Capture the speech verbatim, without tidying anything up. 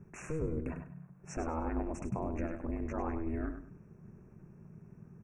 Food, said I, almost apologetically, and drawing near.